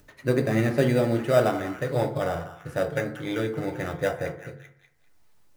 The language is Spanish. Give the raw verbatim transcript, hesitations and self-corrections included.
Lo que también eso ayuda mucho a la mente como para estar tranquilo y como que no te afecte.